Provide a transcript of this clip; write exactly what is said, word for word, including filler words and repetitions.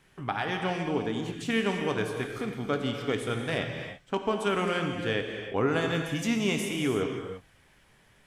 말 정도, 이십칠 일 정도가 됐을 때 큰 두 가지 이슈가 있었는데, 첫 번째로는 이제 원래는 디즈니의 씨이오였고요.